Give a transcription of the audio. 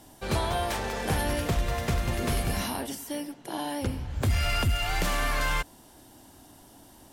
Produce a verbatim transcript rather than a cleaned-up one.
Hard to say goodbye.